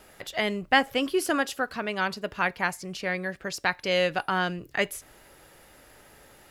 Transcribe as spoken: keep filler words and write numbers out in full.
And Beth, thank you so much for coming on to the podcast and sharing your perspective. Um, it's